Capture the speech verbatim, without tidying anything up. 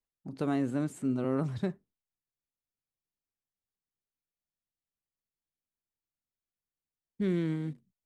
Muhtemelen izlemişsindir oraları. Hmm.